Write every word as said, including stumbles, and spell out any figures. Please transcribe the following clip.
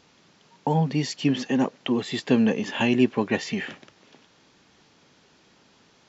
all these schemes add up to A system that is highly progressive